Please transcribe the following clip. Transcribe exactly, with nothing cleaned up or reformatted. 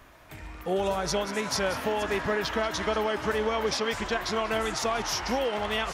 All eyes on Nita for the British Crouch. She got away pretty well with Shericka Jackson on her inside. Strawn on the outside.